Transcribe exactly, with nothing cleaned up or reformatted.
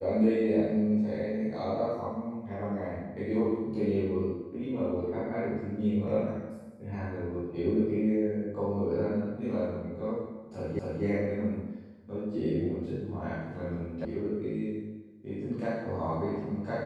Rồi anh đi thì anh sẽ ở đó khoảng hai ba ngày để kiểu cho vừa vừa ý mà vừa khám phá được thiên nhiên ở đó nè, thứ hai là vừa hiểu được cái con người ở đó nữa, nhất là mình có thời thời gian để mình nói chuyện, mình sinh hoạt, hoặc là mình hiểu được cái cái tính cách của họ, cái phong cách